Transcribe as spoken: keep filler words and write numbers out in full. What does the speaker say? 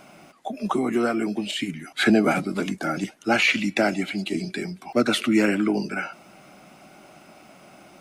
Comunque voglio darle un consiglio. Se ne vada dall'Italia. Lasci l'Italia finché è in tempo. Vada a studiare a Londra.